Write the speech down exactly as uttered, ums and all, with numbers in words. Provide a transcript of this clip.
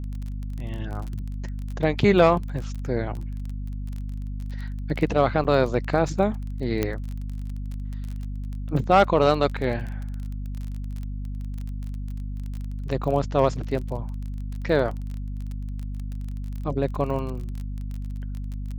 Eh, tranquilo, este, aquí trabajando desde casa y me estaba acordando que de cómo estaba hace tiempo. Que hablé con un